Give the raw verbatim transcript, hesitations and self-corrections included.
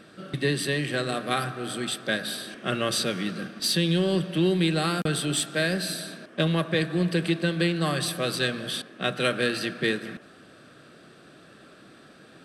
e deseja lavar-nos os pés, a nossa vida. Senhor, tu me lavas os pés? É uma pergunta que também nós fazemos através de Pedro.